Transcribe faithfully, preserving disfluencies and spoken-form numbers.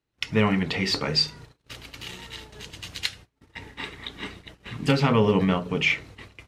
They don't even taste spice. It does have a little milk, which